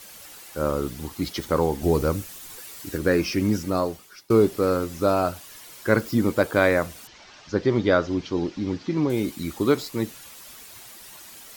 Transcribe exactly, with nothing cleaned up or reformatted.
две тысячи второго года. И тогда я еще не знал, что это за картина такая. Затем я озвучил и мультфильмы, и художественные